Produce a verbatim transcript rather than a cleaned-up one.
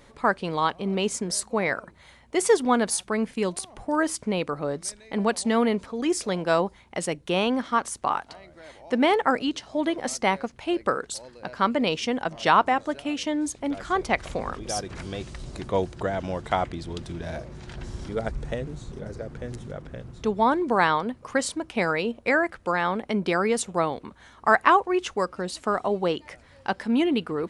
parking lot in Mason Square. This is one of Springfield's poorest neighborhoods and what's known in police lingo as a gang hotspot. The men are each holding a stack of papers, a combination of job applications and contact forms. We got to make go grab more copies. We'll do that. You got pens? You guys got pens? You got pens? DeJuan Brown, Chris McCary, Eric Brown, and Darius Rome are outreach workers for Awake, a community group